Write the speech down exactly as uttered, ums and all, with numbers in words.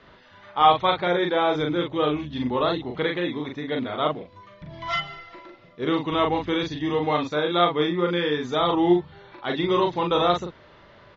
afakare da zende kula rujin bora iko kare kai go gite ganda rabo ere kuna bon fere si juro mo an sayla bayi wane zaru a jingaro fonda rasa